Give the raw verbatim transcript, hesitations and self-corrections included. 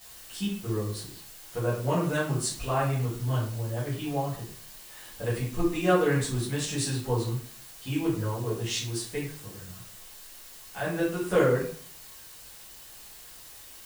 keep the roses, for that one of them would supply him with money whenever he wanted it, that if he put the other into his mistress's bosom, he would know whether she was faithful or not, and that the third,